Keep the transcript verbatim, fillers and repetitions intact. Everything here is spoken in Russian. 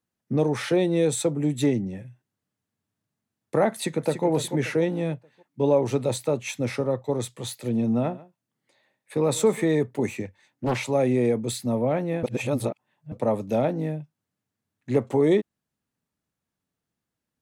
нарушение соблюдения. Практика такого смешения была уже достаточно широко распространена. Философия эпохи нашла ей обоснование, оправдание. Для поэзии